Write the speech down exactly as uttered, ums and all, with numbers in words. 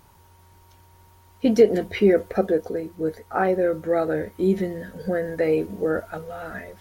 He didn't appear publicly with either brother even when they were alive.